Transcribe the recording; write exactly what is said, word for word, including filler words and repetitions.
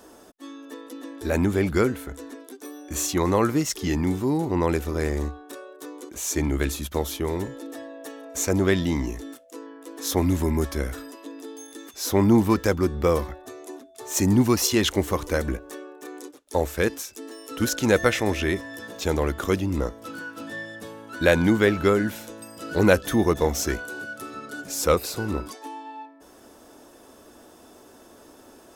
La nouvelle Golf. Si on enlevait ce qui est nouveau, on enlèverait ses nouvelles suspensions, sa nouvelle ligne, son nouveau moteur, son nouveau tableau de bord, ses nouveaux sièges confortables. En fait, tout ce qui n'a pas changé tient dans le creux d'une main. La nouvelle Golf, on a tout repensé, sauf son nom.